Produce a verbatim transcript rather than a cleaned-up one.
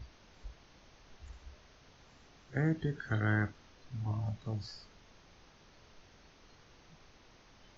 Epic rap battles.